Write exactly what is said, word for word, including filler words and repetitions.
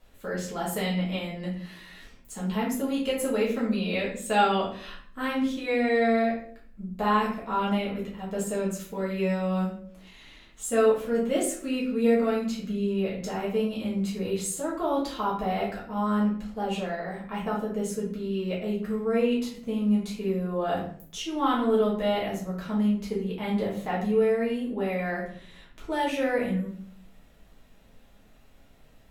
first lesson in sometimes the week gets away from me. So I'm here back on it with episodes for you. So for this week, we are going to be diving into a circle topic on pleasure. I thought that this would be a great thing to chew on a little bit as we're coming to the end of February, where pleasure and